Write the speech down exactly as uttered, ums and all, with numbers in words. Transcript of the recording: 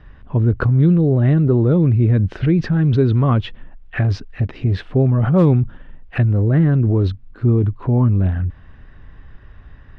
Of the communal land alone he had three times as much as at his former home, and the land was good corn land.